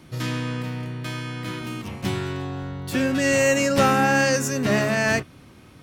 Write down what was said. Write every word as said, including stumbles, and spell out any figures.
Too many lies and